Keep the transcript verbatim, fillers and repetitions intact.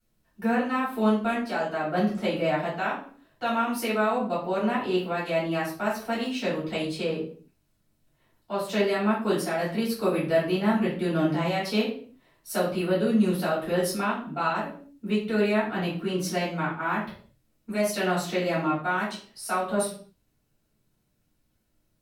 ઘરના ફોન પણ ચાલતા બંધ થઈ ગયા હતા. તમામ સેવાઓ બપોરના એક વાગ્યાની આસપાસ ફરી શરૂ થઈ છે. ઓસ્ટ્રેલિયામાં કુલ સાડત્રીસ કોવિડ દર્દીના મૃત્યુ નોંધાયા છે. સૌથી વધુ ન્યૂ સાઉથ વેલ્સમાં બાર, વિક્ટોરિયા અને ક્વીન્સલેન્ડમાં આઠ, વેસ્ટર્ન ઓસ્ટ્રેલિયામાં પાંચ, સાઉથ